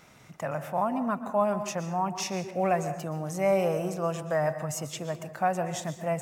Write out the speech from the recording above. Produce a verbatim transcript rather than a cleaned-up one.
telefonima kojom će moći ulaziti u muzeje, izložbe, posjećivati kazališne predstave,